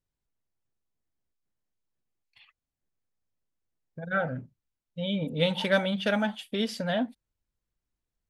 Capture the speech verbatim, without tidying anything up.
Cara, sim, e antigamente era mais difícil, né?